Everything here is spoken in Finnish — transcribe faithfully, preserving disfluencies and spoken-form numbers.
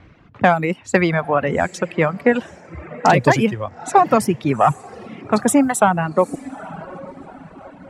Joo, niin se viime vuoden jaksokin on kyllä aika... Se on tosi kiva. Se on tosi kiva, koska sinne saadaan doku...